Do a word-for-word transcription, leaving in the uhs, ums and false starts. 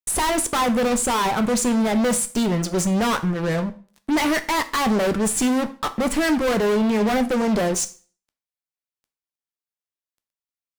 satisfied little sigh on perceiving that Miss Stevens was not in the room, and that her Aunt Adelaide was seated with her embroidery near one of the windows.